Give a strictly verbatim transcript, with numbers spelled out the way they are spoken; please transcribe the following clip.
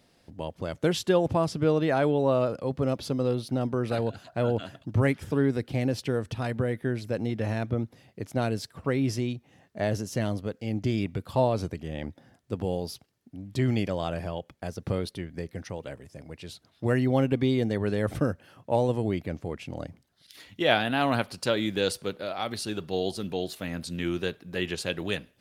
football playoff. There's still a possibility. I will uh, open up some of those numbers. I will I will break through the canister of tiebreakers that need to happen. It's not as crazy as it sounds, but indeed, because of the game, the Bulls do need a lot of help, as opposed to they controlled everything, which is where you wanted to be, and they were there for all of a week, unfortunately. Yeah, and I don't have to tell you this, but uh, obviously the Bulls and Bulls fans knew that they just had to win.